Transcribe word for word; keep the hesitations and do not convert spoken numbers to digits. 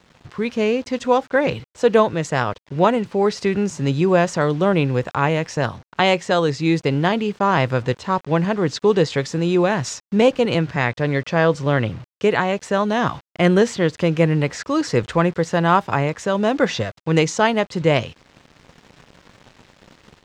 pre-K to twelfth grade. So don't miss out. One in four students in the U S are learning with I X L. I X L is used in ninety-five of the top one hundred school districts in the U S. Make an impact on your child's learning. Get I X L now. And listeners can get an exclusive twenty percent off I X L membership when they sign up today.